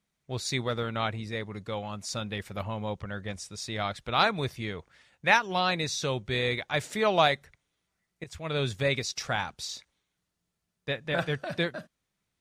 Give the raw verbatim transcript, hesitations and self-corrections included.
We'll see whether or not he's able to go on Sunday for the home opener against the Seahawks. But I'm with you. That line is so big. I feel like it's one of those Vegas traps. They're, they're, they're, they're,